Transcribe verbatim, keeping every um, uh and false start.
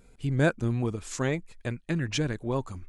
He met them with a frank and energetic welcome.